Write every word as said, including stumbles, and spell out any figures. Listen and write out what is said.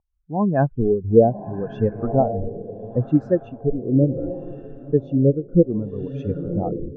Long afterward he asked her what she had forgotten, and she said she couldn't remember, that she never could remember what she had forgotten.